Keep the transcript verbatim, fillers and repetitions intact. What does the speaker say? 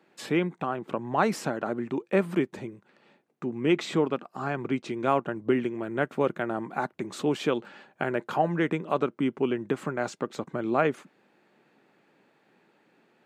Same time, from my side, I will do everything to make sure that I am reaching out and building my network, and I'm acting social and accommodating other people in different aspects of my life.